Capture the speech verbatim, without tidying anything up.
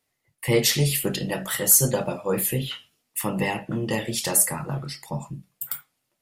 Fälschlich wird in der Presse dabei häufig von Werten der Richterskala gesprochen.